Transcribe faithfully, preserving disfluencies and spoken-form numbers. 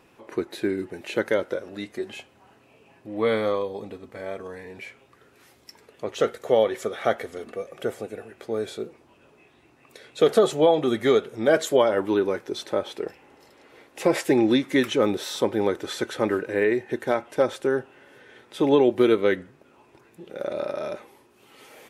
output tube and check out that leakage well into the bad range. I'll check the quality for the heck of it, but I'm definitely going to replace it. So it tests well into the good, and that's why I really like this tester. Testing leakage on something like the six hundred A Hickok tester, it's a little bit of a uh,